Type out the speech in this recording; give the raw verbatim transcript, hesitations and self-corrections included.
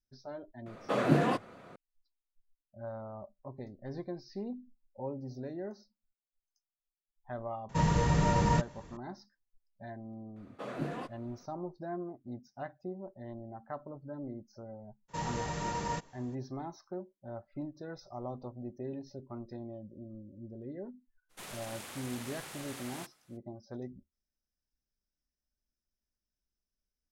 missile and its uh, okay, as you can see, all these layers have a type of mask, and and in some of them it's active, and in a couple of them it's uh, inactive. And this mask uh, filters a lot of details contained in, in the layer. Uh, to deactivate the mask, you can select